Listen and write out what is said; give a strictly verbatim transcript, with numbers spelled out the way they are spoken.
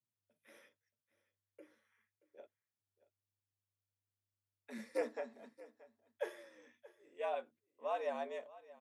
Ya Ya, var ya, hani